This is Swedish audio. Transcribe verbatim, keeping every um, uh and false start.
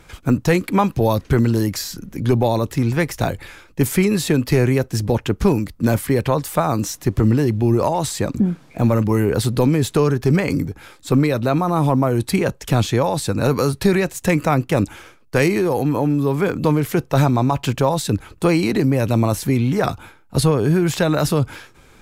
Men tänker man på att Premier Leagues globala tillväxt här, det finns ju en teoretisk bortre punkt när flertalet fans till Premier League bor i Asien mm. än vad de bor i, alltså de är ju större till mängd. Så medlemmarna har majoritet kanske i Asien. Alltså, teoretiskt tänkt tanken, det är ju om, om de, vill, de vill flytta hemma matcher till Asien, då är det medlemmarnas vilja. Alltså hur ställer, alltså